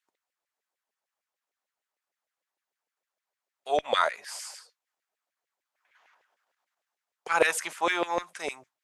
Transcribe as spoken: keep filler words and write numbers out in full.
Ou mais. Parece que foi ontem.